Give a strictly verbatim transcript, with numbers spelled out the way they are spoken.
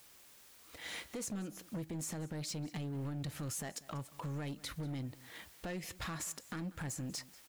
This month we've been celebrating a wonderful set of great women, both past and present,